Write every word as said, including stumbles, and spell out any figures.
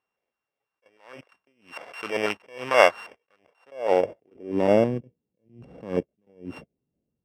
The night ceased suddenly came up and fell with a loud and sharp noise.